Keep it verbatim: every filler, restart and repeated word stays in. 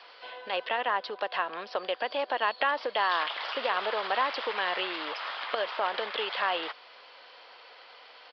ในพระราชูปถัมภ์สมเด็จพระเทพรัตนราชสุดาสยามบรมราชกุมารีเปิดสอนดนตรีไทย